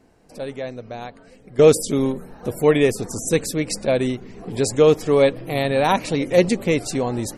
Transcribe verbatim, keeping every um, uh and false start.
Study guide in the back. It goes through the forty days, so it's a six-week study. You just go through it, and it actually educates you on these